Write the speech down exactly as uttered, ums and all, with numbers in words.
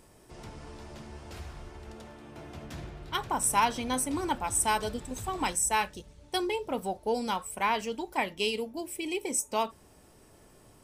A passagem na semana passada do tufão Maisaki também provocou o naufrágio do cargueiro Gulf Livestock,